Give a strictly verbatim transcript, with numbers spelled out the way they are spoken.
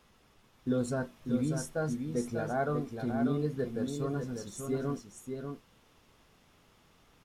Los activistas declararon que miles de personas asistieron